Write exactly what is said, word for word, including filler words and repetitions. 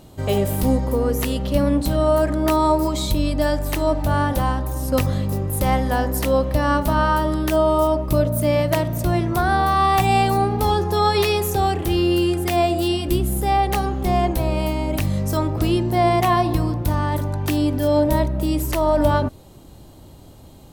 E fu così che un giorno uscì dal suo palazzo, in sella al suo cavallo, corse verso il mare. Un volto gli sorrise, gli disse: non temere, son qui per aiutarti, donarti solo amore.